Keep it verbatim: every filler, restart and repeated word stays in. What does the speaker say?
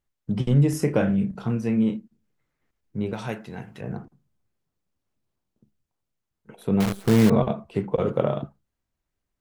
現実世界に完全に身が入ってないみたいな。そう、なんかそういうのが結構あるから、